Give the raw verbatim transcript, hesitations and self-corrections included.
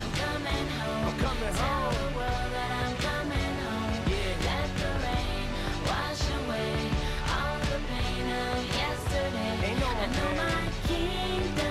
Coming home. I'm coming home. Tell the world that I'm coming home. Yeah. Let the rain wash away all the pain of yesterday. Ain't no I know my kingdom.